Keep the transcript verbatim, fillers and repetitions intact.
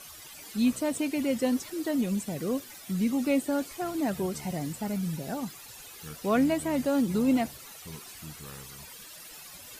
이 차 세계대전 참전용사로 미국에서 태어나고 자란 사람인데요. 원래 살던 노인 앞